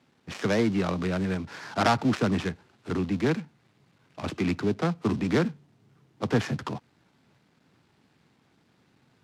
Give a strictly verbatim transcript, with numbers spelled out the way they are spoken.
Švédi, alebo ja neviem, Rakúšane, že Rudiger, Aspilicueta, Rudiger, a to je všetko.